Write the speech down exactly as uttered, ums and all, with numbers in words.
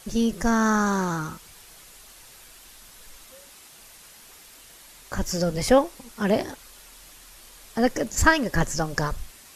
ギカカツ丼でしょあれあれ、さんいがカツ丼か。